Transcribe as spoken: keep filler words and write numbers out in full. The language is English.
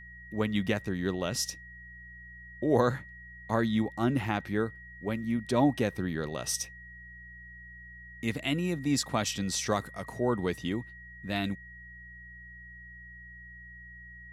when you get through your list? Or are you unhappier when you don't get through your list? If any of these questions struck a chord with you, then